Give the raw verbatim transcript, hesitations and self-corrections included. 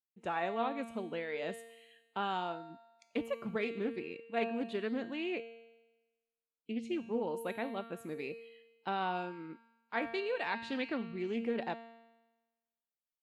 dialogue is hilarious. Um, it's a great movie. Like, legitimately, E T rules. Like, I love this movie. Um, I think it would actually make a really good episode